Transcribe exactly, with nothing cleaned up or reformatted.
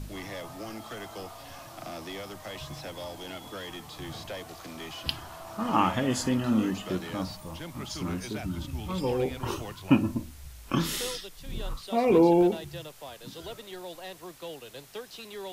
We have one critical. Uh, the other patients have all been upgraded to stable condition. Ah, hej Stingan YouTube-pastor. Hallå. Hallå.